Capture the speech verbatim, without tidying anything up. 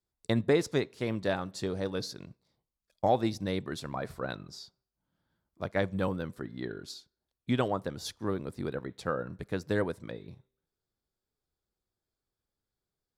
And basically it came down to, hey, listen, all these neighbors are my friends. Like, I've known them for years. You don't want them screwing with you at every turn because they're with me.